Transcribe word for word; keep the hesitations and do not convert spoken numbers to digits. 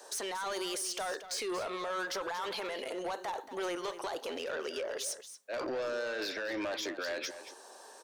personalities start to emerge around him, and, and what that really looked like in the early years? That was very much a gradual